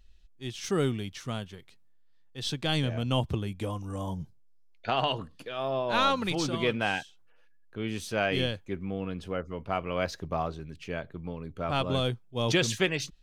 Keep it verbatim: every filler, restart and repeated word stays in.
It's truly tragic. It's a game yeah. of Monopoly gone wrong. Oh, God. How many Before times? we begin that, can we just say yeah. good morning to everyone? Pablo Escobar's in the chat. Good morning, Pablo. Pablo, welcome. Just finished